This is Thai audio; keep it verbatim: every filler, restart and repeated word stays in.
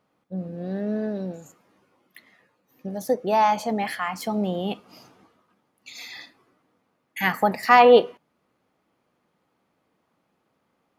อืม รู้สึกแย่ใช่ไหมคะช่วงนี้? หาคนไข้